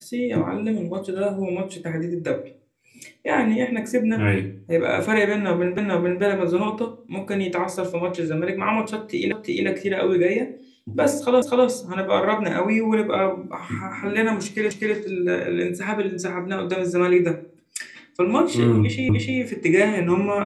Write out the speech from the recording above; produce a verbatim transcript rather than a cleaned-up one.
يا معلم الماتش ده هو ماتش تحديد الدوري. يعني احنا كسبنا، ايوه هيبقى فرق بيننا وبين بيننا وبين بيراميدز نقطة. ممكن يتعثر في ماتش الزمالك، مع ماتشات تقيلة تقيلة كتيرة قوي جاية. بس خلاص خلاص هنبقى قربنا قوي، ونبقى ح- حلينا مشكلة مشكلة ال- الانسحاب اللي انسحبناه قدام الزمالك ده. فالماتش امم مشي مشي في اتجاه ان هم